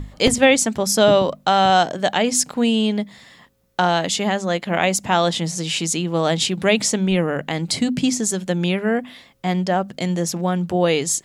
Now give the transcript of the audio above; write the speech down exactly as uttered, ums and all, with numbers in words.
It's very simple. So uh, the Ice Queen, uh, she has like her ice palace. She says she's evil, and she breaks a mirror, and two pieces of the mirror end up in this one boy's